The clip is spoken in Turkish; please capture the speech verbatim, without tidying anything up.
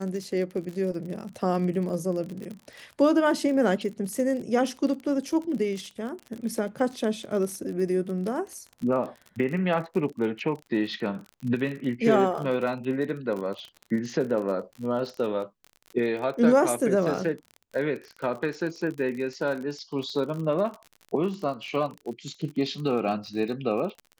de şey yapabiliyorum ya. Tahammülüm azalabiliyor. Bu arada ben şeyi merak ettim. Senin yaş grupları çok mu değişken? Mesela kaç yaş arası veriyordun ders? Ya benim yaş grupları çok değişken. Bir de benim ilköğretim Ya öğrencilerim de var. Lise de var, üniversite var. Ee, hatta üniversitede var. K P S S, evet K P S S, D G S, ALES kurslarım da var. O yüzden şu an otuz kırk yaşında öğrencilerim de var.